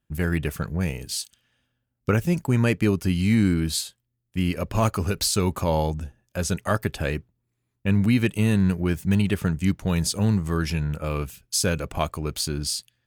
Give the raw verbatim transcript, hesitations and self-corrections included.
in very different ways. But I think we might be able to use the apocalypse, so-called, as an archetype and weave it in with many different viewpoints' own version of said apocalypses